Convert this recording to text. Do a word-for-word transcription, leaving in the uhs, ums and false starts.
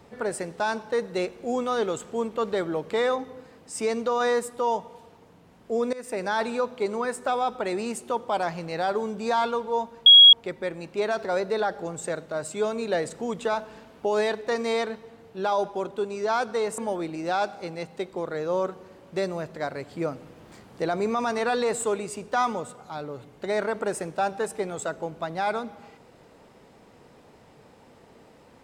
Representante de uno de los puntos de bloqueo, siendo esto un escenario que no estaba previsto para generar un diálogo que permitiera a través de la concertación y la escucha poder tener la oportunidad de esa movilidad en este corredor de nuestra región. De la misma manera le solicitamos a los tres representantes que nos acompañaron